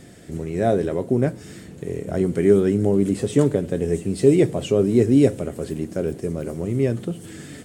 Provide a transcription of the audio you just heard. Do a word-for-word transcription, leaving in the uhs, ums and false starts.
inmunidad de la vacuna, eh, hay un periodo de inmovilización que antes era de quince días, pasó a diez días para facilitar el tema de los movimientos.